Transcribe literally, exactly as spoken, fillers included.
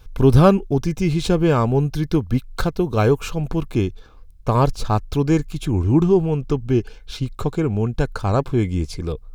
প্রধান অতিথি হিসাবে আমন্ত্রিত বিখ্যাত গায়ক সম্পর্কে তাঁর ছাত্রদের কিছু রূঢ় মন্তব্যে শিক্ষকের মনটা খারাপ হয়ে গিয়েছিল।